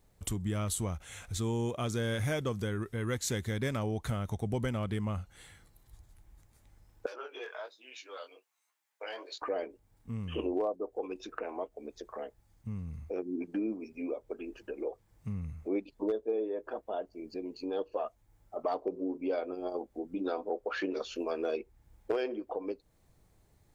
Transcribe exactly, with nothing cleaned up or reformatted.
to be as well. So as a head of the uh, RecSec, then I will can Kokobobe na Odema. As usual, crime is crime. Mm. So we have the committee crime, not committee crime. Mm. Uh, we do with you according to the law. Mm. We we a capacity seventeen for about Kobubia na Kobina or Koshina Sumanai. When you commit